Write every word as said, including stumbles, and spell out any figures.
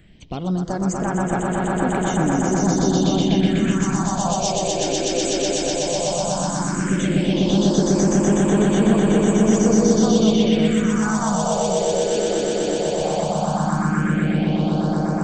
Parlamentarna strana